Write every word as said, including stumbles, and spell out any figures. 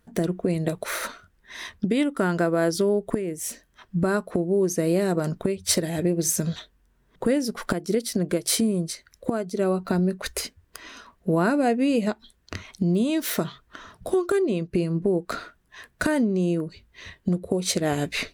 atarikwenda kufa birukanga baaza ow'okwezi bakubuuza yaaba nikwe kiraabe buzima. Kwezi kukagira ekiniga kingi kwagira wakame kuti waababiiha ninfa konka nimpembuuka kandi niiwe nikwo kiraabe.